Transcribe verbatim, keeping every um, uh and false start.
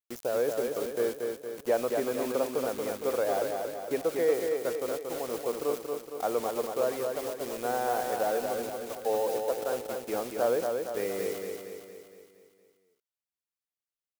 ¿sí sabes? Entonces ya no tienen un razonamiento real. Siento que personas como nosotros, a lo mejor todavía estamos en una edad en donde, o esta transición, ¿sabes? De